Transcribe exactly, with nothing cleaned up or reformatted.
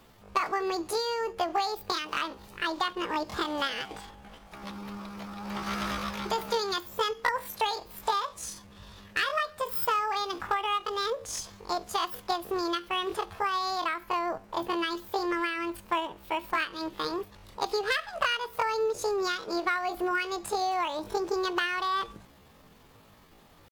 But when we do the waistband, I, I definitely pin that. Just doing a simple straight stitch. I like to sew in a quarter of an inch. It just gives me enough room to play. It also is a nice seam allowance for, for flattening things. If you haven't got a sewing machine yet and you've always wanted to, or you're thinking about it,